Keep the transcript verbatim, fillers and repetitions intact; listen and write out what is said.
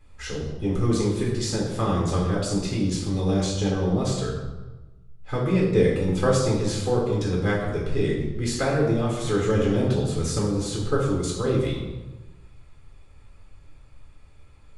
imposing fifty cent fines on absentees from the last general muster. Howbeit Dick, in thrusting his fork into the back of the pig, bespattered the officers' regimentals with some of the superfluous gravy.